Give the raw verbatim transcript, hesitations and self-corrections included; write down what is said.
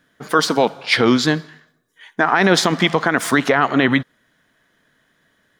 First of all, chosen. Now, I know some people kind of freak out when they read